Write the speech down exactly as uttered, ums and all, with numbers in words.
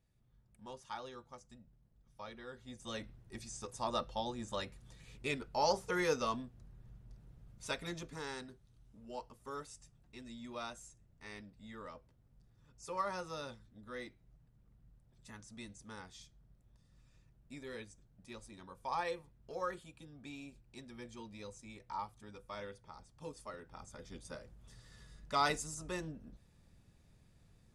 most highly requested fighter. He's like, if you saw that poll, he's like, in all three of them, second in Japan, first in the U S and Europe. Sora has a great chance to be in Smash. Either as D L C number five, or he can be individual D L C after the Fighter's Pass, post-Fighter's Pass, I should say. Guys, this has been